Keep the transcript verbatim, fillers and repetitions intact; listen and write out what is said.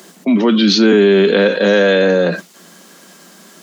como vou dizer, é, é,